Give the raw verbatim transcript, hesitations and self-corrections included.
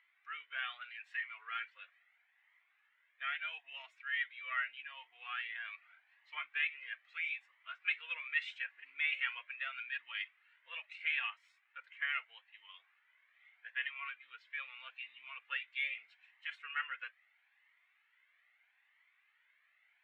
Brute Vallon, and Samuel Radcliffe. Now I know who all three of you are, and you know who I am. So I'm begging you, please, let's make a little mischief and mayhem up and down the Midway. A little chaos at the carnival, if you will. And if any one of you is feeling lucky and you want to play games, just remember that